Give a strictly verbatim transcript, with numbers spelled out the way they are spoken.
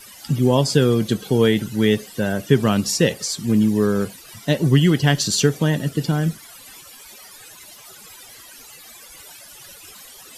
you also deployed with uh, Fibron six when you were uh, were you attached to Surflant at the time?